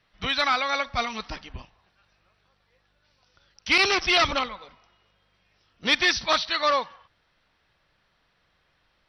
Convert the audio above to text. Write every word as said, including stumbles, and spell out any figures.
দুইজন আলগ আলগ পালঙত থাকিব কি নীতি আপোনালোকৰ নীতি স্পষ্ট কৰক